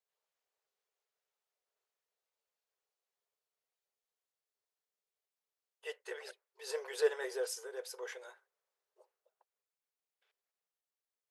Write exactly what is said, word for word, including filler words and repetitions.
Gitti biz- bizim güzelim egzersizler hepsi boşuna.